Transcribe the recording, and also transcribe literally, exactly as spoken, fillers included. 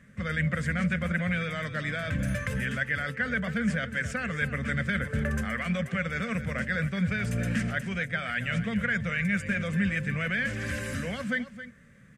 Del impresionante patrimonio de la localidad y en la que el alcalde pacense, a pesar de pertenecer al bando perdedor por aquel entonces, acude cada año. En concreto, en este dos mil diecinueve, lo hacen